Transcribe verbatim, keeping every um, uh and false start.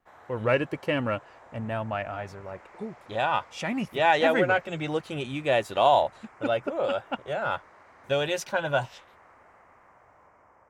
or right at the camera, and now my eyes are like, oh, yeah, shiny things Yeah, yeah, everywhere. We're not going to be looking at you guys at all. We're like, oh, yeah. Though it is kind of a,